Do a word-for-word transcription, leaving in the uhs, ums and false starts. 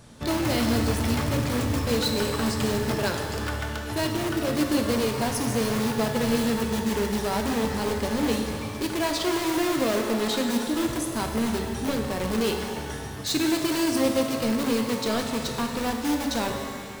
तो मैं ਹਾਂ ਜਸਦੀਪ ਕੌਰ ਪੇਸ਼ ਨੇ ਅੱਜ ਦੀਆਂ ਖਬਰਾਂ। ਫੈਡਰਲ ਵਿਰੋਧੀ ਧਿਰ ਦੇ ਨੇਤਾ ਸੁਜ਼ੇਨ ਲਈ ਵੱਧ ਰਹੇ ਯਹੂਦੀ ਵਿਰੋਧੀ ਵਾਦ ਨੂੰ ਹੱਲ ਕਰਨ ਲਈ ਇੱਕ ਰਾਸ਼ਟਰ ਨਿਰਮਾਣ ਰੋਇਲ ਕਮਿਸ਼ਨ ਦੀ ਤੁਰੰਤ ਸਥਾਪਨਾ ਦੀ ਮੰਗ ਕਰ ਰਹੇ ਨੇ। ਸ਼੍ਰੀਮਤੀ ਨੇ ਜ਼ੋਰ ਦੇ ਕੇ ਕਹਿੰਦੇ ਨੇ ਕਿ ਜਾਂਚ ਵਿੱਚ ਅੱਤਵਾਦੀ ਵਿਚਾਰ